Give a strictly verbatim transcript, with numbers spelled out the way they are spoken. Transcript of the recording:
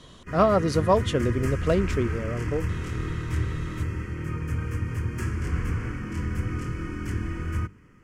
Ah, there's a vulture living in the plane tree here, Uncle.